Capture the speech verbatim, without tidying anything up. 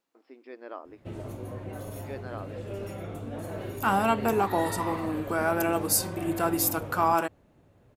anzi in generale, in generale. Ah, è una bella cosa comunque avere la possibilità di staccare.